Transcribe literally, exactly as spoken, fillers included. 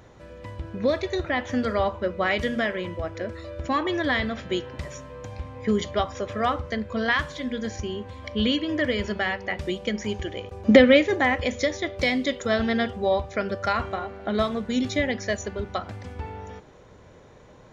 Vertical cracks in the rock were widened by rainwater, forming a line of weakness. Huge blocks of rock then collapsed into the sea, leaving the Razorback that we can see today. The Razorback is just a ten to twelve minute walk from the car park along a wheelchair accessible path.